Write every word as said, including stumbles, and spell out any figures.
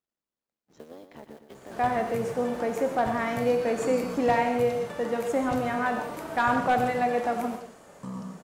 का है तो इसको हम कैसे पढ़ाएंगे, कैसे खिलाएंगे। तो जब से हम यहाँ काम करने लगे तब हम